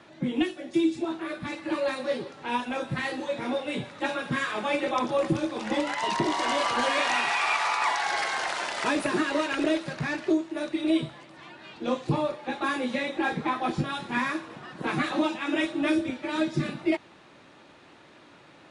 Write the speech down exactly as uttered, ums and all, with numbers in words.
vì nát bên chi chua ta khai trong làng mình nấu khai mũi cả mông đi chẳng mà thả ở đây để bảo hôn thôi còn mông còn phút cho nước ở đây anh sẽ hạ luôn làm đây sẽ than tút nơi tuy nghi lục thôi các bạn này dây trời cả bó snow tháng sẽ hạ luôn làm đây nâng thì cao chân tiết